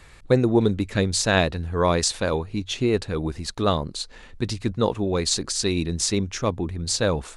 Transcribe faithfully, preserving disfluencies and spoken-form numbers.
When the woman became sad and her eyes fell, he cheered her with his glance, but he could not always succeed and seemed troubled himself.